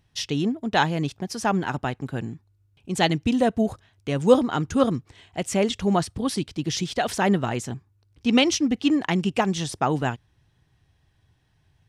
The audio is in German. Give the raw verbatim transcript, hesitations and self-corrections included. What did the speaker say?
stehen und daher nicht mehr zusammenarbeiten können. In seinem Bilderbuch »Der Wurm am Turm« erzählt Thomas Brussig die Geschichte auf seine Weise. Die Menschen beginnen ein gigantisches Bauwerk.